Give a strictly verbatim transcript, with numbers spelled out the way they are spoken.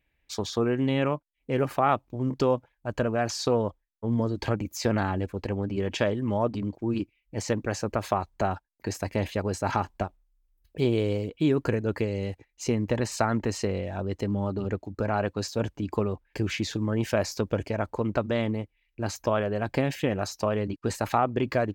solo il nero, e lo fa appunto attraverso un modo tradizionale, potremmo dire, cioè il modo in cui è sempre stata fatta questa keffia, questa hatta. E io credo che sia interessante, se avete modo, recuperare questo articolo che uscì sul manifesto, perché racconta bene la storia della keffia e la storia di questa fabbrica, di